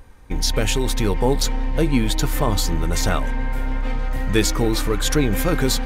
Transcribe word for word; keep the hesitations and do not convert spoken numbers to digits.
Special steel bolts are used to fasten the nacelle. This calls for extreme focus